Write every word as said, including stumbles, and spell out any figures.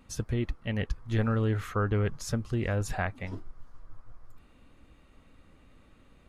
participate in it generally refer to it simply as hacking.